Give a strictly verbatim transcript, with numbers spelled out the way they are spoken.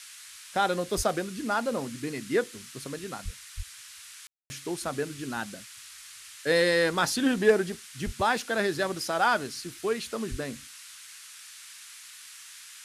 Cara, eu não tô sabendo de nada, não. De Benedetto, não tô sabendo de nada. Não estou sabendo de nada. É, Marcílio Ribeiro, de, de plástico era reserva do Saravia? Se foi, estamos bem.